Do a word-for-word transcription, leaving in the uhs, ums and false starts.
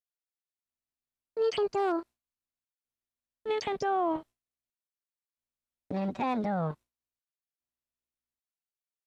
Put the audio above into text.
Nintendo. Nintendo. Nintendo.